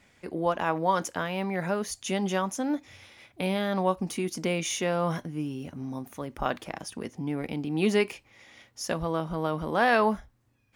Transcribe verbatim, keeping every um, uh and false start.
What I Want. I am your host, Jen Johnson, and welcome to today's show, the monthly podcast with newer indie music. So hello, hello, hello.